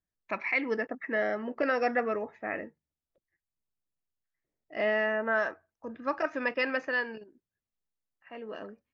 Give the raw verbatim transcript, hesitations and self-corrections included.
طب حلو ده. طب احنا ممكن اجرب اروح فعلا. آه، انا كنت بفكر في مكان مثلا. حلو قوي.